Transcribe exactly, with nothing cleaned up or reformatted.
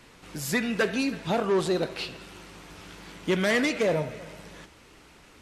जिंदगी भर रोजे रखे। ये मैं नहीं कह रहा हूं,